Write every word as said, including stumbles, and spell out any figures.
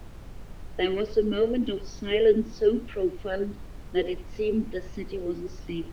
There was a moment of silence so profound that it seemed the city was asleep.